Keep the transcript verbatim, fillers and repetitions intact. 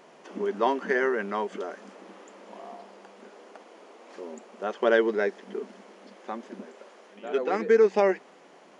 with long hair and no fly. Wow. So that's what I would like to do, something like that. The dung beetles are